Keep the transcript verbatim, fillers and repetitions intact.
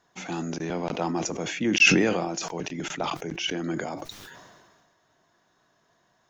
Fernseher war damals aber viel schwerer als heutige Flachbildschirme gab.